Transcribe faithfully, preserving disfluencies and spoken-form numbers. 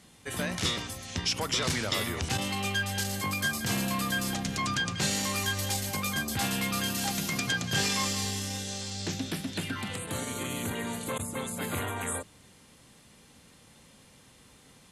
Je crois que j'ai remis la radio.